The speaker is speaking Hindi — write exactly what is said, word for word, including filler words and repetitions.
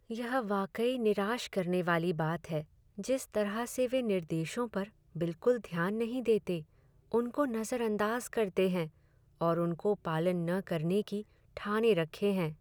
यह वाकई निराश करने वाली बात है जिस तरह से वे निर्देशों पर बिलकुल ध्यान नहीं देते, उनको नज़रअंदाज़ करते हैं और उनको पालन न करने की ठाने रखे हैं।